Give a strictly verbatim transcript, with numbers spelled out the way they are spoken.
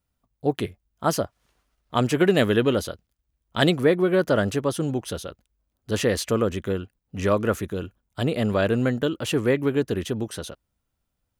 Okay, आसा. आमचेकडेन available आसात. आनीक वेगवेगळ्या तरांचेपासून बूक्स आसात. जशे ऍस्ट्रॉलॉजिकल, ज्यॉग्रॉफिकल आनी एनवायरॉमॅंटल अशे वेगवेगळे तरेचे बूक्स आसात.